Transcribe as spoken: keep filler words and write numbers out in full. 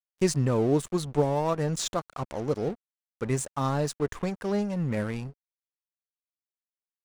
His nose was broad and stuck up a little, but his eyes were twinkling and merry.